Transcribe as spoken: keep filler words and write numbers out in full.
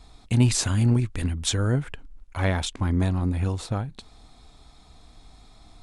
"Any sign we've been observed?" I asked my men on the hillsides.